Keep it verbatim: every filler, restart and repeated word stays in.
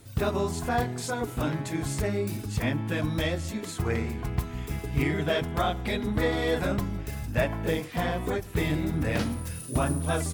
Devil's facts are fun to say, chant them as you sway. Hear that rockin' rhythm that they have within them. One plus